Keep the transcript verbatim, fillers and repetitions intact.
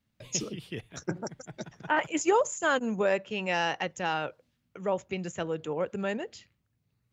So. yeah. uh, is your son working uh, at uh, Rolf Binderseller Door at the moment?